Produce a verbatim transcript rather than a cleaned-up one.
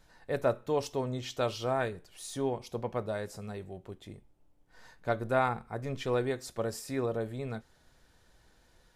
Это то, что уничтожает все, что попадается на его пути. Когда один человек спросил раввина,